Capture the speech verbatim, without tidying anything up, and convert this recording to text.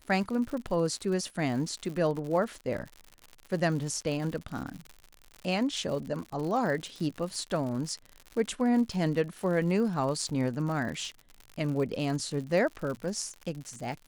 Franklin proposed to his friends to build a wharf there for them to stand upon, and showed them a large heap of stones which were intended for a new house near the marsh, and would answer their purpose exactly.